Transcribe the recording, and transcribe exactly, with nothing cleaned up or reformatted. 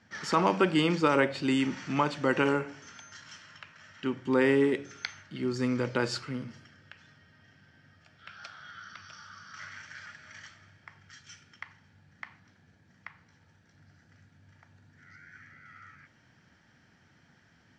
Some of the games are actually much better to play using the touch screen.